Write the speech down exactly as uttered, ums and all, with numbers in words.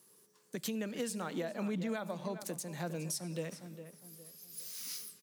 The kingdom is not yet, and we do have a hope that's in heaven someday.